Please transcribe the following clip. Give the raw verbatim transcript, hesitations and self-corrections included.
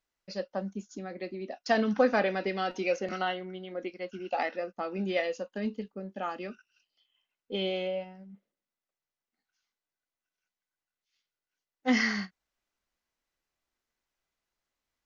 c'è tantissima creatività. Cioè, non puoi fare matematica se non hai un minimo di creatività in realtà, quindi è esattamente il contrario. E...